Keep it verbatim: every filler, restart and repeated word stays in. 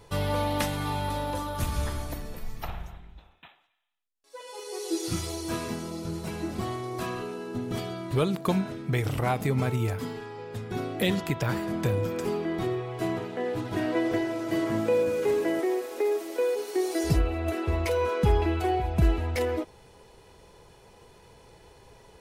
Welkom bij Radio Maria. Elke dag telt.